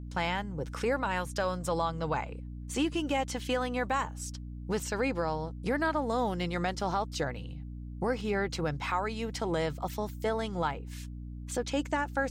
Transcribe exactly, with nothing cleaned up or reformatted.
plan with clear milestones along the way, so you can get to feeling your best. With Cerebral, you're not alone in your mental health journey. We're here to empower you to live a fulfilling life. So take that first